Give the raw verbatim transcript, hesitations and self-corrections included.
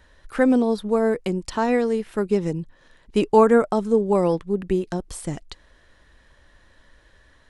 criminals were entirely forgiven, the order of the world would be upset.